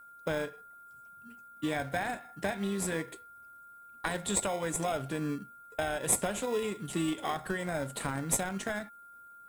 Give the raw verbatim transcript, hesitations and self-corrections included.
But yeah, that that music I've just always loved, and uh, especially the Ocarina of Time soundtrack.